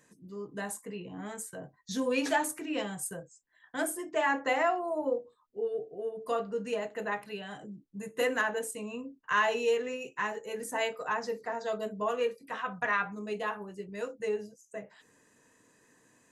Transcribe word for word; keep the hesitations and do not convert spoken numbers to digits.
do, das crianças, juiz das crianças. Antes de ter até o, o, o código de ética da criança, de ter nada assim, aí ele, a, ele saía, a gente ficava jogando bola e ele ficava bravo no meio da rua. Eu dizia, meu Deus do céu.